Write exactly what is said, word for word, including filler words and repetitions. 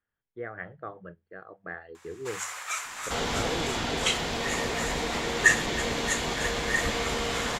Giao hẳn con mình cho ông bà giữ luôn.